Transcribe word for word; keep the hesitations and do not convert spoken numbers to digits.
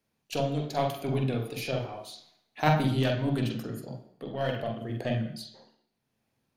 John looked out of the window of the show house, happy he had mortgage approval, but worried about the repayments.